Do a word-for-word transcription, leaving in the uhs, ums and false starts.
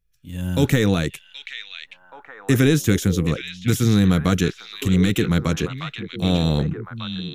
Yeah. Okay, like, if it is too expensive, like, this isn't in my budget. Can you make it my budget? Um.